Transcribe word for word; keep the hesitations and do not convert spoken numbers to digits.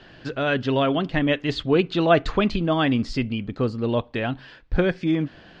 Uh, July first came out this week. July twenty-ninth in Sydney because of the lockdown. Perfume